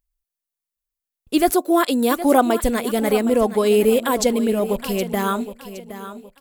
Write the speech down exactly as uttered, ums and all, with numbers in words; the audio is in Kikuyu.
Ithatũ kwa inya kura maita na igana rĩa mĩrongo ĩrĩ anja nĩ mĩrongo kenda.